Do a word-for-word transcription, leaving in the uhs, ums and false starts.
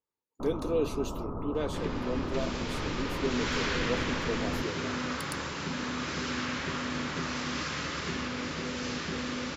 Dentro de su estructura se encuentra el Servicio Meteorológico Nacional.